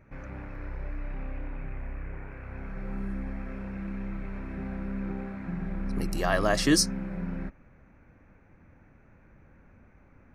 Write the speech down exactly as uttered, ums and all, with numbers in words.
Let's make the eyelashes.